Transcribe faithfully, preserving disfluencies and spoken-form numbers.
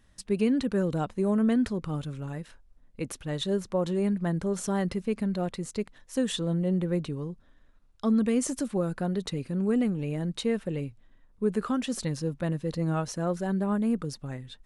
begin to build up the ornamental part of life, its pleasures, bodily and mental, scientific and artistic, social and individual, on the basis of work undertaken willingly and cheerfully, with the consciousness of benefiting ourselves and our neighbours by it.